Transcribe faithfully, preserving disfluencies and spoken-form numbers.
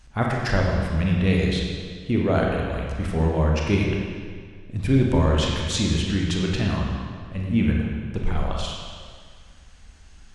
After traveling for many days, he arrived at length before a large gate, and through the bars he could see the streets of a town, and even the palace.